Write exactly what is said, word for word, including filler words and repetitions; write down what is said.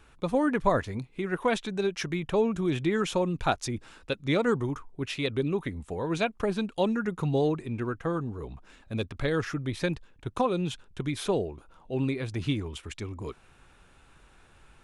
Before departing, he requested that it should be told to his dear son Patsy that the other boot, which he had been looking for, was at present under the commode in the return room, and that the pair should be sent to Cullen's to be sold, only as the heels were still good.